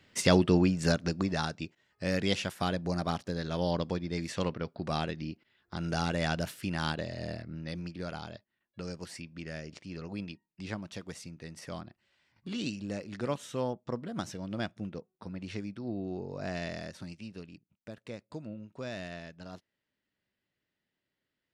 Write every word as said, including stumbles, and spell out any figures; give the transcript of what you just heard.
questi auto wizard guidati, eh, riesci a fare buona parte del lavoro, poi ti devi solo preoccupare di andare ad affinare e, e migliorare dove è possibile il titolo, quindi diciamo c'è questa intenzione. Lì il, il grosso problema secondo me, appunto, come dicevi tu, è, sono i titoli, perché comunque dalla